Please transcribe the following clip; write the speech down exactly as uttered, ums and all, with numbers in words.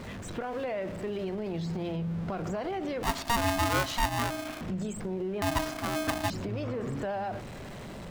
Справляется ли нынешний парк Зарядье Диснейленд? Видится